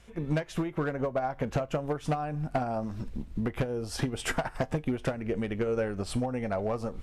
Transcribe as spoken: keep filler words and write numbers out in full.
Next week we're going to go back and touch on verse nine um, because he was trying. I think he was trying to get me to go there this morning, and I wasn't